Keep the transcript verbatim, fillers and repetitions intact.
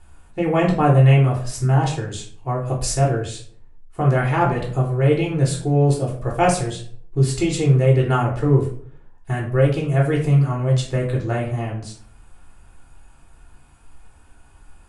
They went by the name of smashers or upsetters, from their habit of raiding the schools of professors whose teaching they did not approve, and breaking everything on which they could lay hands.